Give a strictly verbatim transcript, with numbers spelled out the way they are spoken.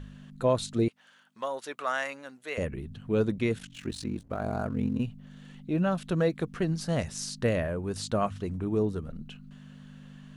Costly, multiplying and varied were the gifts received by Irene, enough to make a princess stare with startling bewilderment.